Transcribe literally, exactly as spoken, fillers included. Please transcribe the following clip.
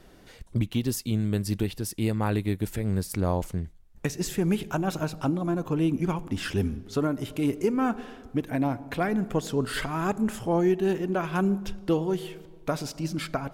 Wie geht es Ihnen, wenn Sie durch das ehemalige Gefängnis laufen? Es ist für mich anders als andere meiner Kollegen überhaupt nicht schlimm, sondern ich gehe immer mit einer kleinen Portion Schadenfreude in der Hand durch, dass es diesen Staat